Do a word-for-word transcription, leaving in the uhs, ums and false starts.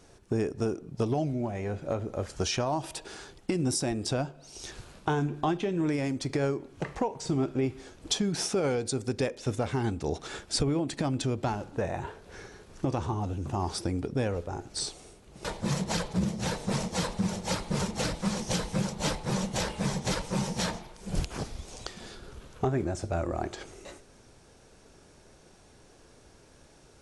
the, the, the long way of, of, of the shaft in the centre, and I generally aim to go approximately two-thirds of the depth of the handle. So we want to come to about there. It's not a hard and fast thing, but thereabouts. I think that's about right.